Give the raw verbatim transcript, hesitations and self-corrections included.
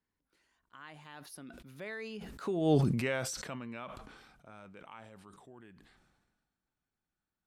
I have some very cool guests coming up uh, that I have recorded